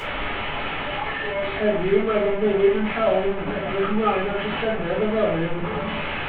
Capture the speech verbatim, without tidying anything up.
Heddiw mae'r newid yn llawn edrych ymlaen at y Senedd yfory.